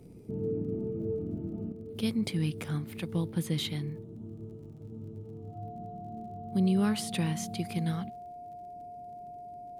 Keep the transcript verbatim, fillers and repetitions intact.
Get into a comfortable position. When you are stressed, you cannot